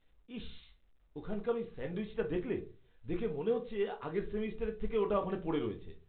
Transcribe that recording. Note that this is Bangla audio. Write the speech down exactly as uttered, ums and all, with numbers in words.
ইস, ওখানকার ওই স্যান্ডউইচটা দেখলে? দেখে মনে হচ্ছে আগের সেমেস্টারের থেকে ওটা ওখানে পড়ে রয়েছে।